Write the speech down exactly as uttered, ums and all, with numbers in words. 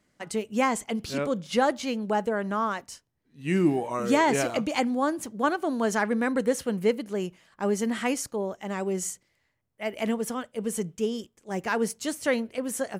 Yes, and people yep. judging whether or not you are. Yes, yeah. and once one of them was, I remember this one vividly. I was in high school and I was, and, and it was on. It was a date. Like I was just starting. It was a